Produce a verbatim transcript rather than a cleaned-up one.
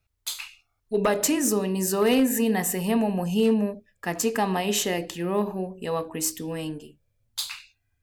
Ubatizo ni zoezi na sehemu muhimu katika maisha ya kiroho ya Wakristo wengi.